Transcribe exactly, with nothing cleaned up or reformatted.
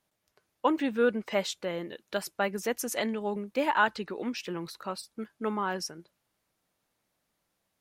Und wir würden feststellen, dass bei Gesetzesänderungen derartige Umstellungskosten normal sind.